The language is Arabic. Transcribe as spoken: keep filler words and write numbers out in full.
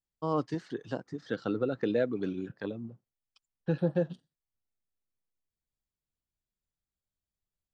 اه تفرق، لا تفرق، خلي بالك اللعب بالكلام ده.